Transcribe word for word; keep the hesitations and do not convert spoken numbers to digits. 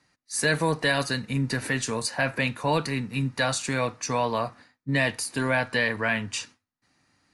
Several thousand individuals have been caught in industrial trawler nets throughout their range.